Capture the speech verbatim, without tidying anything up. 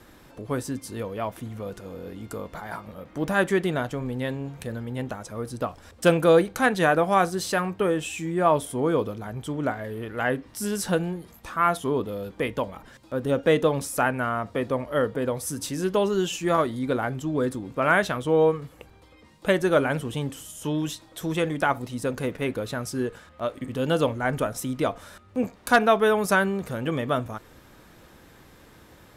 不会是只有要 Fever 的一个排行了，不太确定啦，就明天可能明天打才会知道。整个看起来的话是相对需要所有的蓝珠来来支撑它所有的被动啊，呃，这个被动三啊、被动二、被动四，其实都是需要以一个蓝珠为主。本来想说配这个蓝属性出出现率大幅提升，可以配个像是呃雨的那种蓝转 C 调，嗯，看到被动三可能就没办法。